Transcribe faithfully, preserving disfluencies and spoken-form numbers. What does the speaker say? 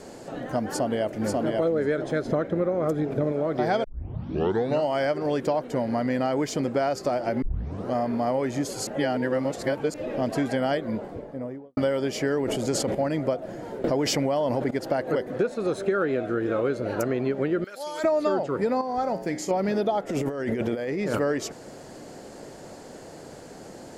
come Sunday afternoon. Sunday By the way, have you had a chance to talk to him at all? How's he coming along? I haven't. Well, I don't know. I haven't really talked to him. I mean, I wish him the best. I I, um, I always used to ski on near most get this on Tuesday night, and you know he wasn't there this year, which is disappointing. But I wish him well and hope he gets back quick. But this is a scary injury, though, isn't it? I mean, you, when you're messing well, with I don't know. Surgery. You know, I don't think so. I mean, the doctors are very good today. He's yeah. very.